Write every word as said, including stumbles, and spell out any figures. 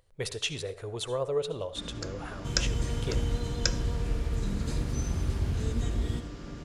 Mister Cheesacre was rather at a loss to know how he should begin.